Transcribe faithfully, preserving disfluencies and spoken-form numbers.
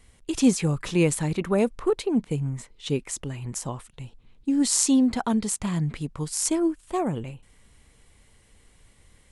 "It is your clear-sighted way of putting things," she explained softly. "You seem to understand people so thoroughly."